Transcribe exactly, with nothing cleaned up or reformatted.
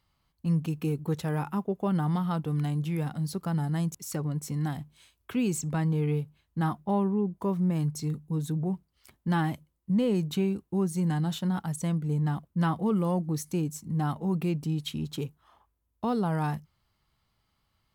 Ngige gụchara akwụkwọ na Mahadum Nigeria Nsukka na nineteen seventy-nine, Chris banyere n'ọrụ gọọmentị ozugbo, na-eje ozi na National Assembly na ụlọọgwụ steeti n'oge dị iche iche. Ọ lara